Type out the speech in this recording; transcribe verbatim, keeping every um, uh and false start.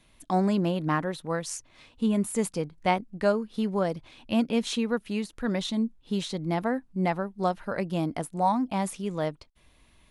only made matters worse. He insisted that go he would, and if she refused permission, he should never, never love her again as long as he lived.